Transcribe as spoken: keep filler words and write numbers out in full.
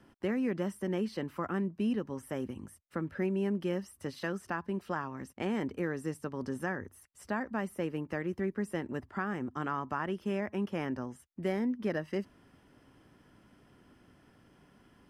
They're your destination for unbeatable savings, from premium gifts to show-stopping flowers and irresistible desserts. Start by saving thirty-three percent with Prime on all body care and candles. Then get a fifty